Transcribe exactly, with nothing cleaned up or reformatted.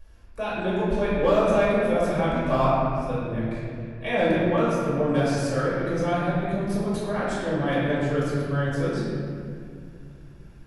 That nickel plate was, I confess, a happy thought, said Nick. And it was the more necessary because I had become somewhat scratched during my adventurous experiences.